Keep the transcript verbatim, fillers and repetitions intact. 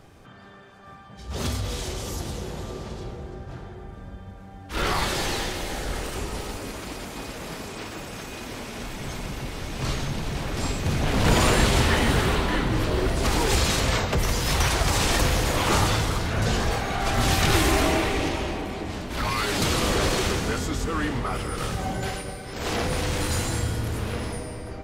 Necessary matter.